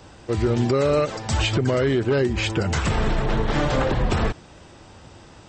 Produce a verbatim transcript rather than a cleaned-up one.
Azərbaycanda ictimai rəy işlənir.